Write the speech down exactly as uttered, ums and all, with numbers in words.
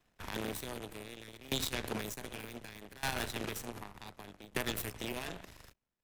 anunciado lo que es la grilla, comenzar con la venta de entradas, ya empezamos a, a palpitar el festival.